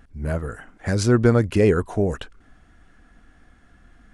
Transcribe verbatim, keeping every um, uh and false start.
Never has there been a gayer court.